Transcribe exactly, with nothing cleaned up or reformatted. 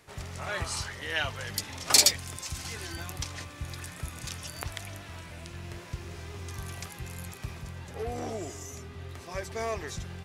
Nice. Yeah, baby. Okay. Get in now. Oh, five pounders.